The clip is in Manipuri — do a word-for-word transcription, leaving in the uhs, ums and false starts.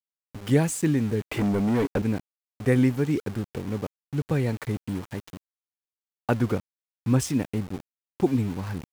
ꯒ꯭ꯌꯥꯁ ꯁꯤꯂꯤꯟꯗꯔ ꯊꯤꯟꯕ ꯃꯤꯑꯣꯏ ꯑꯗꯨꯅ ꯗꯦꯂꯤꯚꯔꯤ ꯑꯗꯨ ꯇꯧꯅꯕ ꯂꯨꯄꯥ ꯌꯥꯡꯈꯩ ꯄꯤꯌꯨ ꯍꯥꯏꯈꯤ, ꯑꯗꯨꯒ ꯃꯁꯤꯅ ꯑꯩꯕꯨ ꯄꯨꯛꯅꯤꯡ ꯋꯥꯍꯜꯂꯤ꯫